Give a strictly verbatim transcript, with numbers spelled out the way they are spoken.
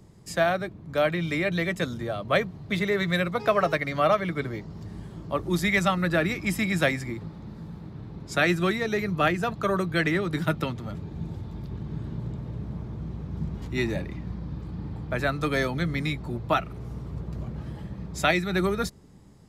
शायद गाड़ी लेयर लेके चल दिया भाई, पिछले मिरर पे कपड़ा तक नहीं मारा बिल्कुल भी, और उसी के सामने जा रही है इसी की साइज की, साइज वही है लेकिन भाई साहब करोड़ों की गाड़ी है वो, दिखाता हूँ तुम्हें। ये जा रही है, पहचान तो गए होंगे, मिनी कूपर। साइज में देखोगे तो